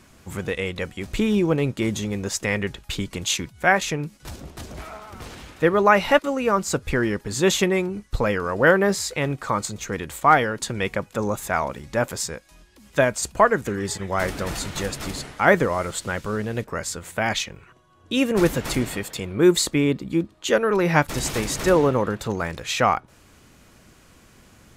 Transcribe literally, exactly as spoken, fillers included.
over the A W P when engaging in the standard peek and shoot fashion. They rely heavily on superior positioning, player awareness, and concentrated fire to make up the lethality deficit. That's part of the reason why I don't suggest using either auto sniper in an aggressive fashion. Even with a two fifteen move speed, you generally have to stay still in order to land a shot.